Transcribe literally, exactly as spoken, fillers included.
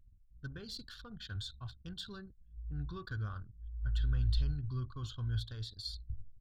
The basic functions of insulin and glucagon are to maintain glucose homeostasis.